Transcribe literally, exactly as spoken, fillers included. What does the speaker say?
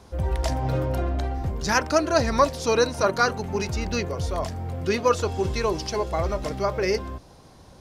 झारखंड रो हेमंत सोरेन सरकार को पूरी दुई वर्ष दुई वर्ष पूर्तिर उत्सव पालन करथिबा बेले